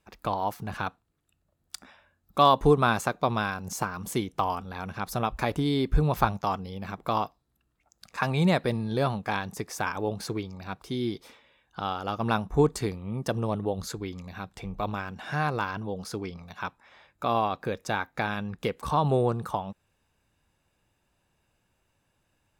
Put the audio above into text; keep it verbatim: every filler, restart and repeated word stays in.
กอล์ฟนะครับก็พูดมาสักประมาณ สามสี่ ตอนแล้วนะครับสำหรับใครที่เพิ่งมาฟังตอนนี้นะครับก็ครั้งนี้เนี่ยเป็นเรื่องของการศึกษาวงสวิงนะครับที่เอ่อเรากำลังพูดถึงจำนวนวงสวิงนะครับถึงประมาณห้าล้านวงสวิงนะครับก็เกิดจากการเก็บข้อมูลของ